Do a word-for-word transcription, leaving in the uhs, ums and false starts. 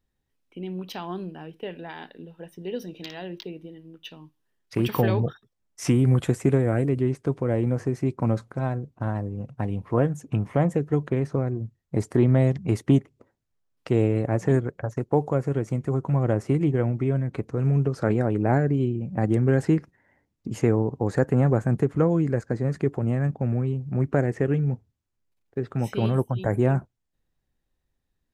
tiene mucha onda, ¿viste? La, los brasileros en general, ¿viste? Que tienen mucho, Sí, mucho como, flow. mu- sí, mucho estilo de baile. Yo he visto por ahí, no sé si conozca al, al, al influencer, influencer, creo que eso, al streamer Speed, que hace, re- hace poco, hace reciente fue como a Brasil y grabó un video en el que todo el mundo sabía bailar y allí en Brasil, y se, o, o sea, tenía bastante flow y las canciones que ponían eran como muy, muy para ese ritmo. Entonces como que uno Sí, lo sí. contagiaba.